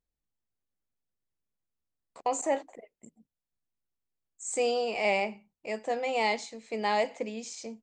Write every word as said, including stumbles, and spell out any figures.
Com certeza. Sim, é. Eu também acho. O final é triste.